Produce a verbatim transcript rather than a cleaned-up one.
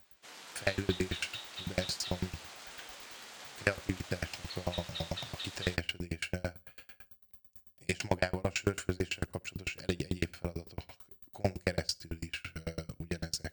fejlődés, Bergson kreativitásnak a, a, a kiteljesedése, és magával a sörfőzéssel kapcsolatos elég egyéb feladatokon keresztül is uh, ugyanezek